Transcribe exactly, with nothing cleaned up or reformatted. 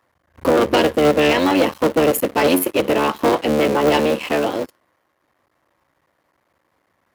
Como parte del programa viajó por ese país y trabajó en The Miami Herald.